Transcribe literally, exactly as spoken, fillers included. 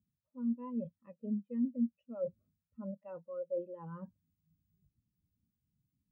Clongau ac injan betrol pan gafodd ei ladd.